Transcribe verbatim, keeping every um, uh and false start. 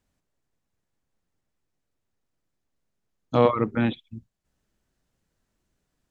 اه، ربنا يشفيك.